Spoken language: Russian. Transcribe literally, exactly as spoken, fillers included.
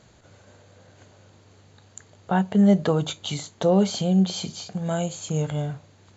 папины дочки сто семьдесят седьмая серия